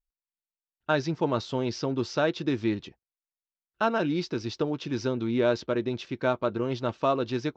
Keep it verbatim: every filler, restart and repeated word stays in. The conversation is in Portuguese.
As informações são do site The Verge. Analistas estão utilizando I As para identificar padrões na fala de executivos